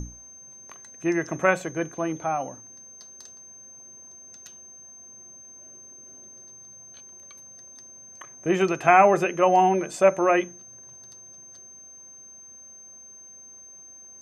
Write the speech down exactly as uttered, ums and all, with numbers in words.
Give your compressor good clean power. These are the towers that go on that separate